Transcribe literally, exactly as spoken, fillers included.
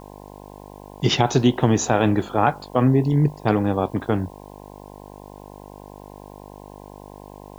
Ich hatte die Kommissarin gefragt, wann wir die Mitteilung erwarten können.